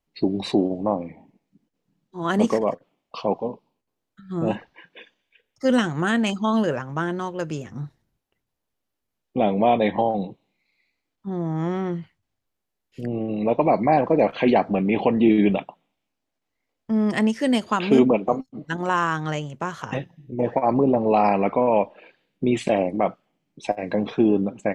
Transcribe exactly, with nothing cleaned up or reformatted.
สูงสูงหน่อยอ๋ออันนี้คือแล้วก็แบบเขาก็อ๋อนะคือหลังบ้านในห้องหรือหลังบ้านนอกระเบียงหลังบ้านในห้องอ๋ออืมแล้วก็แบบแม่มันก็จะขยับเหมือนมีคนยืนอ่ะอืมอันนี้คือในความมืดคือเหมือนกับลางๆอะไรอย่างงี้ป่ะคะในในความมืดลางๆแล้วก็มีแสงแบบแสงกลางคืนอะแส